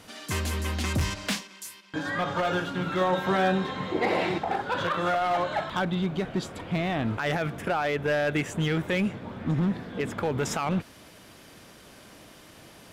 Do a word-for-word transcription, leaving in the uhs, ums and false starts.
This is my brother's new girlfriend. Check her out. How did you get this tan? I have tried uh, this new thing. Mm-hmm. It's called the sun.